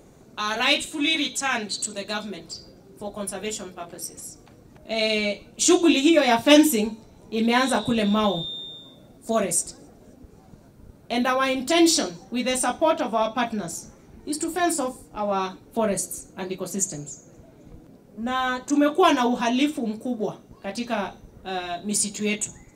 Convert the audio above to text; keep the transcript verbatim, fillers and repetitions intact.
are rightfully returned to the government for conservation purposes. Eh, shughuli hiyo ya fencing imeanza kule Mau Forest. And our intention, with the support of our partners, is to fence off our forests and ecosystems. Na tumekuwa na uhalifu mkubwa katika uh, misitu yetu.